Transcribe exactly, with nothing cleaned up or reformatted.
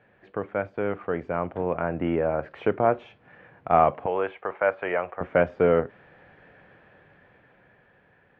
Professor, for example, Andy uh, Skrzypacz, uh, Polish professor, young professor.